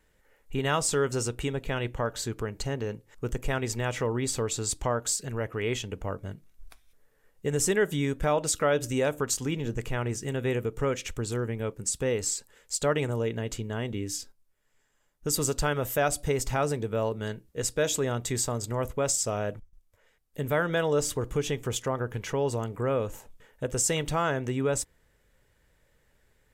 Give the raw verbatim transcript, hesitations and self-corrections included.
He now serves as a Pima County Park Superintendent with the county's Natural Resources, Parks, and Recreation Department. In this interview, Powell describes the efforts leading to the county's innovative approach to preserving open space, starting in the late nineteen nineties. This was a time of fast-paced housing development, especially on Tucson's northwest side. Environmentalists were pushing for stronger controls on growth. At the same time, the U S